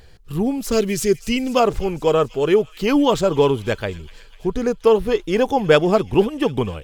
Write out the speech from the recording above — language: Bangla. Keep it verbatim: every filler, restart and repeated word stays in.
রুম সার্ভিসে তিনবার ফোন করার পরেও কেউ আসার গরজ দেখায়নি। হোটেলের তরফে এরকম ব্যবহার গ্রহণযোগ্য নয়।